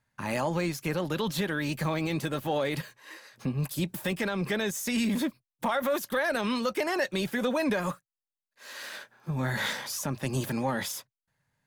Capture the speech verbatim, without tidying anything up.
I always get a little jittery going into the void. Keep thinking I'm gonna see Parvos Granum looking in at me through the window. Or something even worse.